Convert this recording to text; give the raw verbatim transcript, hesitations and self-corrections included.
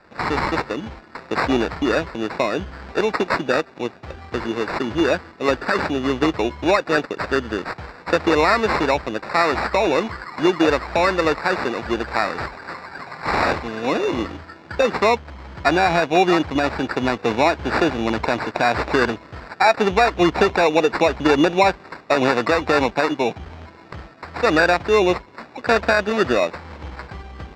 this system, this unit here in your phone, it'll fix you back with, as you have seen here, the location of your vehicle right down to what street it is. So if the alarm is set off and the car is stolen, you'll be able to find the location of where the car is. Sweet. Thanks, Bob. I now have all the information to make the right decision when it comes to car security. After the break, we check out what it's like to be a midwife, and we have a great game of paintball. So, mate, after all this, what kind of car do we drive?